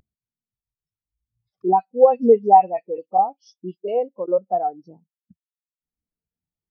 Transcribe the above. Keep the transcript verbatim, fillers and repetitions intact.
La cua és més llarga que el cos i té el color taronja.